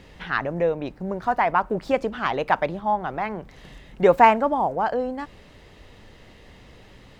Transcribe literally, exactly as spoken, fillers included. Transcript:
หาเดิมๆอีกมึงเข้าใจปะกูเครียดชิบหายเลยกลับไปที่ห้องอ่ะแม่งเดี๋ยวแฟนก็บอกว่าเอ้ยนะ